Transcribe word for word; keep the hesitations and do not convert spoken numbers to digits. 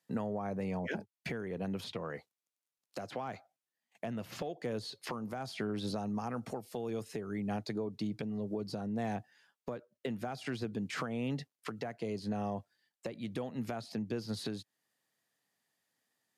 know why they own yeah. it. Period. End of story. That's why. And the focus for investors is on modern portfolio theory, not to go deep in the woods on that. But investors have been trained for decades now that you don't invest in businesses